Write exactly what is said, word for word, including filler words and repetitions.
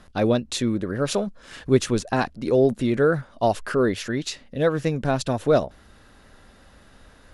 I went to the rehearsal, which was at the Old Theatre off Curry Street, and everything passed off well.